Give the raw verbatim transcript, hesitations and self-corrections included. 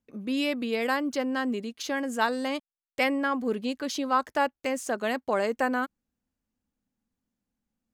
BA बीएडान जेन्ना निरीक्षण जाल्लें तेन्ना भुरगीं कशीं वागतात तें सगळें पळयतना